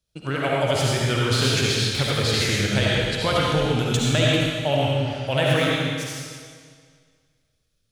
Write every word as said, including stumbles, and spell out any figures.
obviously the researchers cover this issue in the paper. It's quite important that to make on, on every